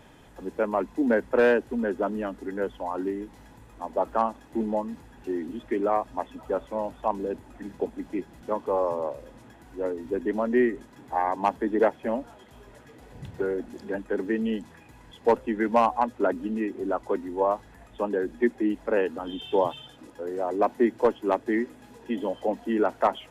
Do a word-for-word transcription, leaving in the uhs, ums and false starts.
Ça me fait mal. Tous mes frères, tous mes amis entraîneurs sont allés en vacances, tout le monde. Et jusque-là, ma situation semble être plus compliquée. Donc, euh, j'ai demandé à ma fédération de, d'intervenir sportivement entre la Guinée et la Côte d'Ivoire. Ce sont les deux pays frères dans l'histoire. Il y a l'A P, coach l'A P, qui ont confié la tâche